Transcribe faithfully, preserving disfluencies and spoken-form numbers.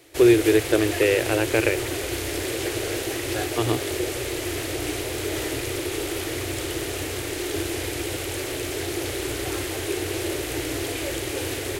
Puedo ir directamente a la carrera. Ajá.